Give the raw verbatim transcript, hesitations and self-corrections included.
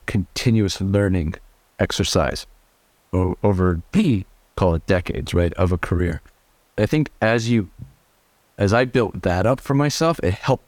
continuous learning exercise o- over, call it decades, right, of a career. I think as you, as I built that up for myself, it helped